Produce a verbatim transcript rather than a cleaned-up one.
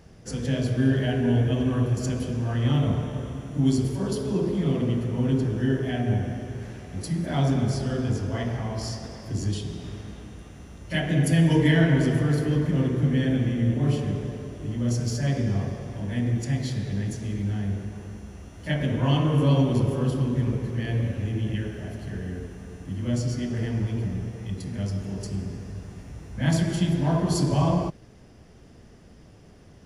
such as Rear Admiral Eleanor Concepcion Mariano, who was the first Filipino to be promoted to Rear Admiral in two thousand and served as a White House physician. Captain Tim Bulgarin was the first Filipino to command a Navy warship, the U S S Saginaw, a landing tank ship in nineteen eighty-nine. Captain Ron Novello was the first Filipino to command a Navy aircraft carrier, the U S S Abraham Lincoln, in two thousand fourteen. Master Chief Marco Sabal